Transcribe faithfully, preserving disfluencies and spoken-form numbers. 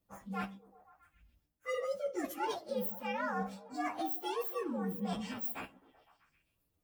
میتونی اینطوری استراب یا استرس مزمن هستن.